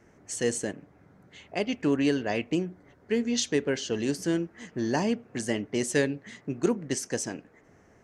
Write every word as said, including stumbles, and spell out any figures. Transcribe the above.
session. Editorial writing, previous paper solution, live presentation, group discussion.